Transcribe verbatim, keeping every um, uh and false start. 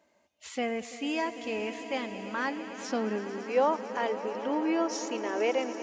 Se decía que este animal sobrevivió al diluvio sin haber entrado